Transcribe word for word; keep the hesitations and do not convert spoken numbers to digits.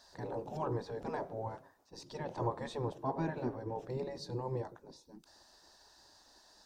kel on kuulmis- või kõnepuue, siis kirjuta oma küsimus paberile või mobiili sõnumiaknasse.